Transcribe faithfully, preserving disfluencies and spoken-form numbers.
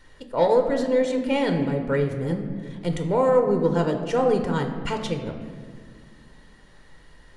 Take all the prisoners you can, my brave men, and tomorrow we will have a jolly time patching them.